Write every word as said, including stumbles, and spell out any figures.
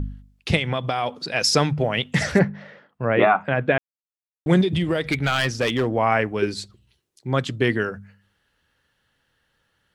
came about at some point, right? Yeah. And at that, when did you recognize that your why was much bigger?